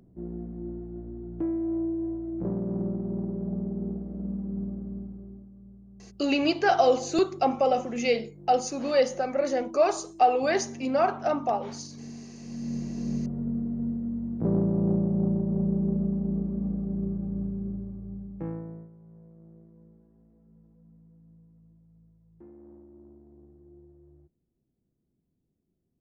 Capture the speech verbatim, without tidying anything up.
Limita al sud amb Palafrugell, al sud-oest amb Regencós, a l'oest i nord amb Pals.